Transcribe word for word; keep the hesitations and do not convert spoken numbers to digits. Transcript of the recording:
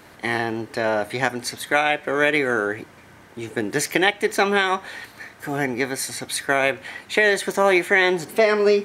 And uh, if you haven't subscribed already, or you've been disconnected somehow, go ahead and give us a subscribe. Share this with all your friends and family.